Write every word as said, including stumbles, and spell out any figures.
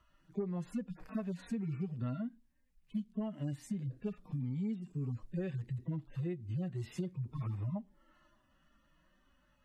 commençaient par traverser le Jourdain, quittant ainsi les terres promises où leur père était entré bien des siècles auparavant,